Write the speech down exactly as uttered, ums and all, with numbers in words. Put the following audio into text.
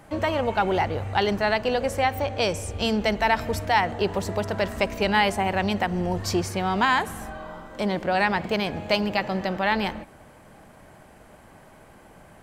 Y el vocabulario. Al entrar aquí lo que se hace es intentar ajustar y por supuesto perfeccionar esas herramientas muchísimo más. En el programa tienen técnica contemporánea.